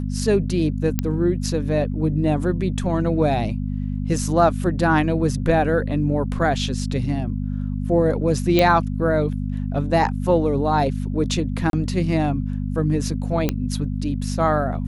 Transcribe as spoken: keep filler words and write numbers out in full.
so deep that the roots of it would never be torn away. His love for Dinah was better and more precious to him, for it was the outgrowth of that fuller life which had come to him from his acquaintance with deep sorrow.